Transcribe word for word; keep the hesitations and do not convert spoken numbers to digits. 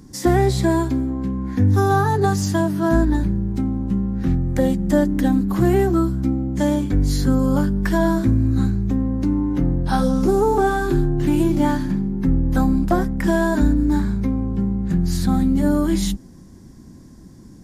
Seja lá na savana, deita tranquilo em sua cama. A lua brilha tão bacana, sonho